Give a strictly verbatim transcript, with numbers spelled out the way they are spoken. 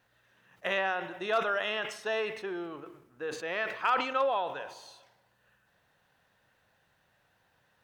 And the other ants say to this ant, "How do you know all this?"